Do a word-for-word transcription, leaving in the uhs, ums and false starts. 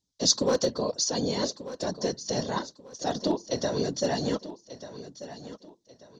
Eskubateko zainean kateterra sartu eta bihotzeraino.